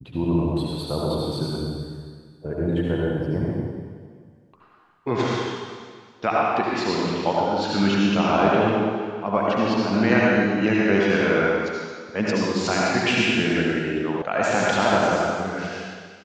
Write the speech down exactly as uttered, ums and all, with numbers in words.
Die wurden uns Star Wars ein bisschen äh, Ähnlichkeiten gesehen. Uff, der Akte ist so nicht trocken, das ist für mich Unterhaltung, aber ich muss dann mehr in irgendwelche, wenn es um Science-Fiction-Filme geht, so, da ist dann klar, dass das